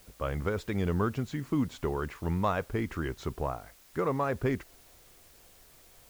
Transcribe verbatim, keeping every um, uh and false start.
by investing in emergency food storage from My Patriot Supply. Go to My Patriot.